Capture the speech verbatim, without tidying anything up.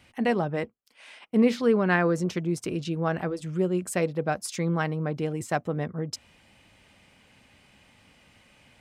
and I love it. Initially, when I was introduced to A G one, I was really excited about streamlining my daily supplement routine.